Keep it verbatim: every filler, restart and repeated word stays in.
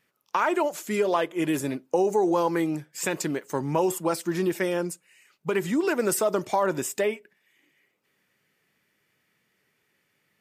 I don't feel like it is an overwhelming sentiment for most West Virginia fans, but if you live in the southern part of the state,